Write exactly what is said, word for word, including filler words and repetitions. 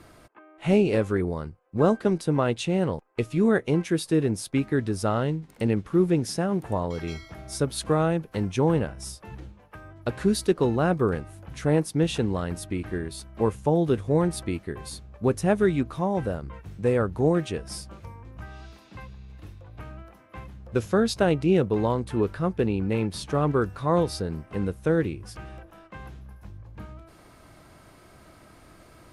Hey everyone, welcome to my channel. If you are interested in speaker design and improving sound quality, subscribe and join us. Acoustical labyrinth, transmission line speakers, or folded horn speakers, whatever you call them, they are gorgeous. The first idea belonged to a company named Stromberg Carlson in the thirties.